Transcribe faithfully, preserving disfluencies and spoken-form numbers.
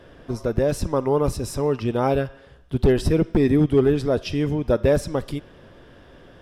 da décima nona sessão ordinária do terceiro período legislativo da décima quinta